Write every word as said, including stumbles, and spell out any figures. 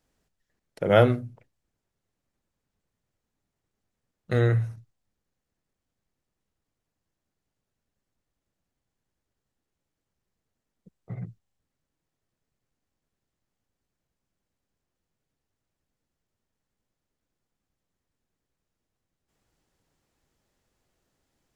تمام. مم.